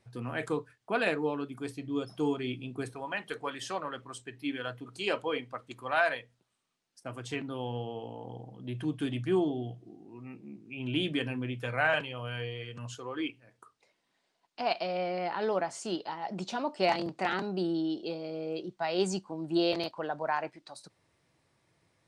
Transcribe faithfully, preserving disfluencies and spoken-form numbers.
No? Ecco, qual è il ruolo di questi due attori in questo momento e quali sono le prospettive? La Turchia poi in particolare sta facendo di tutto e di più in Libia, nel Mediterraneo e non solo lì. Ecco. Eh, eh, allora sì, eh, diciamo che a entrambi eh, i paesi conviene collaborare piuttosto